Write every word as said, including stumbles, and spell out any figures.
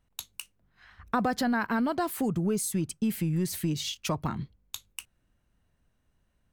Abacha na another food wey sweet if you use fish chop am.